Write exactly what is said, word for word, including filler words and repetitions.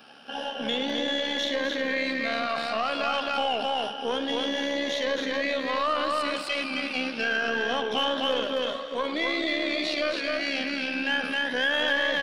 من شر ما خلق ومن شر غاسق إذا وقب ومن شر